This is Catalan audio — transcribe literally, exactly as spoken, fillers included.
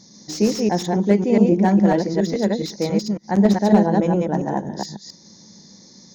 sis es completi indicant que les indústries existents han d'estar legalment implantades.